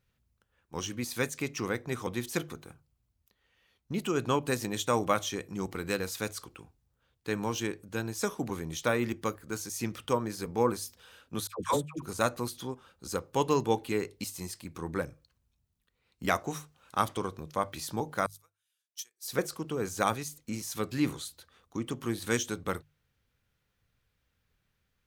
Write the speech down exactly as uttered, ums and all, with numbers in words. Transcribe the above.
Може би светският човек не ходи в църквата. Нито едно от тези неща обаче не определя светското. Те може да не са хубави неща или пък да са симптоми за болест, но са просто доказателство за по-дълбокия истински проблем. Яков, авторът на това писмо, казва, че светското е завист и свъдливост, които произвеждат бъркотия.